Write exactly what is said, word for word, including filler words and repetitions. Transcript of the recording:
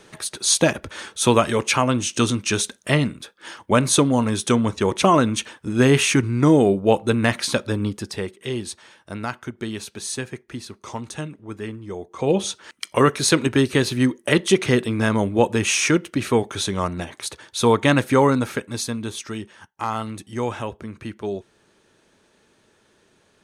next step so that your challenge doesn't just end. When someone is done with your challenge, they should know what the next step they need to take is. And that could be a specific piece of content within your course, or it could simply be a case of you educating them on what they should be focusing on next. So again, if you're in the fitness industry and you're helping people